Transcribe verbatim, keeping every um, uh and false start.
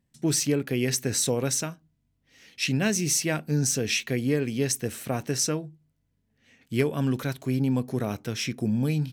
spus el că este soră sa? Și n-a zis ea însăși că el este frate său? Eu am lucrat cu inimă curată și cu mâini